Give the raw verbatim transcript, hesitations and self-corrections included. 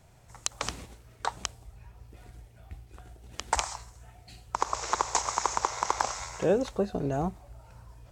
Did I just place one down?